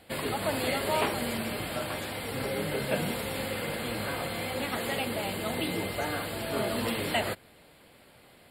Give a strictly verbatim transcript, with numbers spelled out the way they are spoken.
แล้วคนนี้แล้วก็คนนี่ค่ะเสื้อแดงๆน้องผู้หญิงแต่